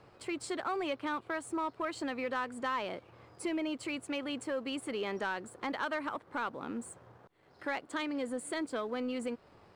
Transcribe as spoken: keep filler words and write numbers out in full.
Treats should only account for a small portion of your dog's diet. Too many treats may lead to obesity in dogs and other health problems. Correct timing is essential when using